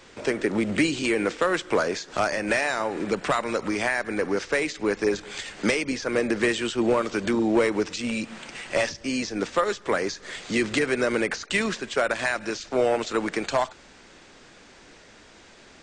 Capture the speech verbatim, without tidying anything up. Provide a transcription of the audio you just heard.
I think that we'd be here in the first place, uh, and now the problem that we have and that we're faced with is maybe some individuals who wanted to do away with G S Es in the first place, you've given them an excuse to try to have this forum so that we can talk